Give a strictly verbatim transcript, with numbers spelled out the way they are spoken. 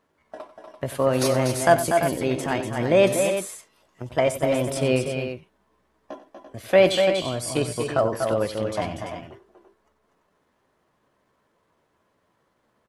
before you then subsequently tighten the lids and place them into the fridge or a suitable cold storage container.